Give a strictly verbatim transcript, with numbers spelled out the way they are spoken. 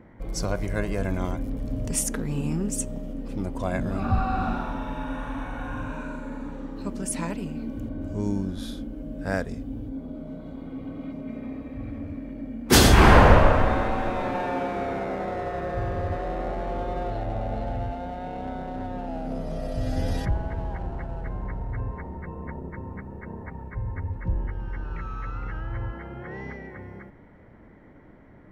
So have you heard it yet or not? The screams? From the quiet room. Hopeless Hattie. Who's Hattie?